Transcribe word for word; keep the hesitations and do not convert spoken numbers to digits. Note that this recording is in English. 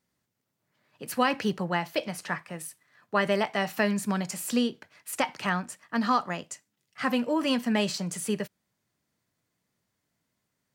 It's why people wear fitness trackers, why they let their phones monitor sleep, step count, and heart rate. Having all the information to see the